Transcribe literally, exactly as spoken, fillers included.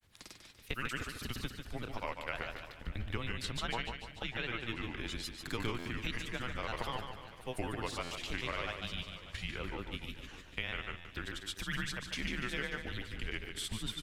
And donate some money. All you gotta do is go to patreon dot com forward slash K I E P L E. And there's three tiers there where you can get exclusive